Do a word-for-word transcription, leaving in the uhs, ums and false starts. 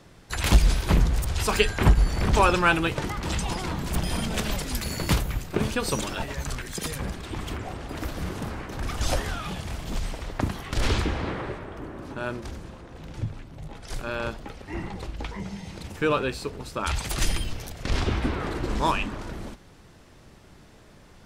Suck it! Fire them randomly. I didn't kill someone there. Um. Uh. I feel like they saw. What's that? Mine.